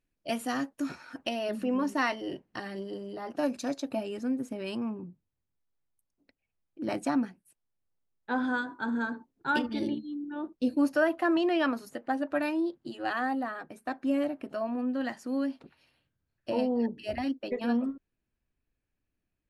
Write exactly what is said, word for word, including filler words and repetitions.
Exacto. Eh, fuimos Ujú. al, al Alto del Chocho, que ahí es donde se ven las llamas. Ajá, ajá. Ay, qué Y, lindo. y justo de camino, digamos, usted pasa por ahí y va a la, esta piedra que todo el mundo la sube, eh, la Uh, piedra del qué Peñón. lindo.